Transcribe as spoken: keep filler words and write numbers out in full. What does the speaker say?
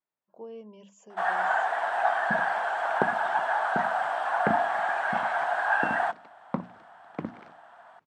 Какой Мерседес?